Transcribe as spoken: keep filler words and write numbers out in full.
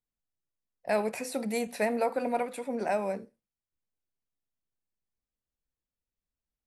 آه، وتحسه جديد، فاهم؟ لو كل مرة بتشوفه من الأول.